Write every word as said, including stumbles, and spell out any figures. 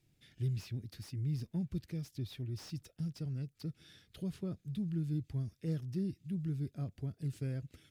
L'émission est aussi mise en podcast sur le site internet w w w point r d w a point f r